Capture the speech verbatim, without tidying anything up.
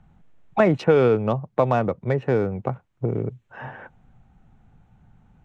ไม่เชิงเนาะประมาณแบบไม่เชิงปะเออ